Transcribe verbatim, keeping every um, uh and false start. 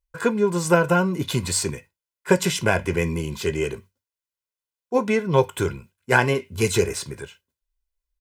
takım yıldızlardan ikincisini, kaçış merdivenini inceleyelim. Bu bir noktürn, yani gece resmidir.